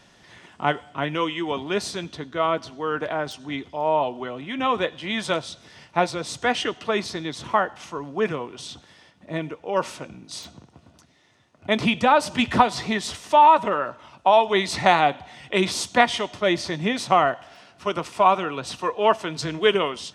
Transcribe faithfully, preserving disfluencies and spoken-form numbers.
I, I know you will listen to God's word as we all will. You know that Jesus has a special place in his heart for widows and orphans. And he does because his Father always had a special place in his heart for the fatherless, for orphans and widows.